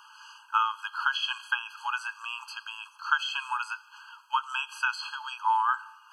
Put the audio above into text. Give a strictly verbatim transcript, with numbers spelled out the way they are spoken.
of the Christian faith. What does it mean to be Christian? What is it? What makes us who we are?